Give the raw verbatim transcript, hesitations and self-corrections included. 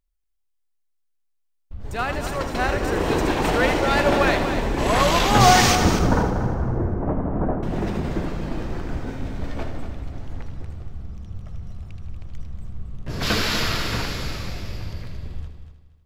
Dinosaur paddocks are just a straight ride away. All aboard!